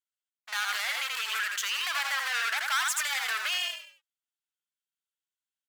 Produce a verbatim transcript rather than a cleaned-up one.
நாங்க நேத்து எங்களோட ட்ரெயின்ல வந்தவங்களோட காசு விளையாண்டோமே.